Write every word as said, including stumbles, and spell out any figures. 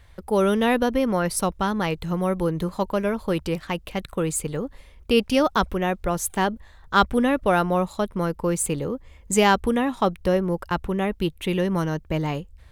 ক'ৰোনাৰ বাবে মই ছপা মাধ্যমৰ বন্ধুসকলৰ সৈতে সাক্ষাৎ কৰিছিলোঁ তেতিয়াও আপোনাৰ প্ৰস্তাৱ, আপোনাৰ পৰামৰ্শত মই কৈছিলোঁ যে আপোনাৰ শব্দই মোক আপোনাৰ পিতৃলৈ মনত পেলায়।